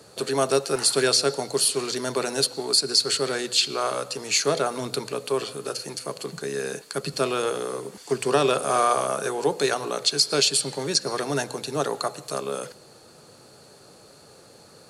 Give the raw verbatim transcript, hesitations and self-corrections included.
Pentru prima dată în istoria sa, concursul Remember Enescu se desfășoară aici la Timișoara, nu întâmplător, dat fiind faptul că e capitală culturală a Europei anul acesta și sunt convins că va rămâne în continuare o capitală